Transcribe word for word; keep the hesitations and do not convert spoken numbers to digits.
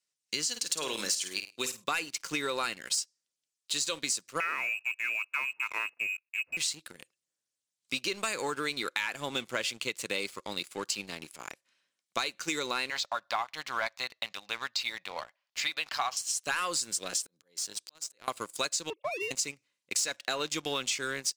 isn't a total mystery with Bite clear aligners. Just don't be surprised. Your secret. Begin by ordering your at-home impression kit today for only fourteen ninety-five. Bite clear aligners are doctor-directed and delivered to your door. Treatment costs thousands less than braces, plus they offer flexible financing, accept eligible insurance,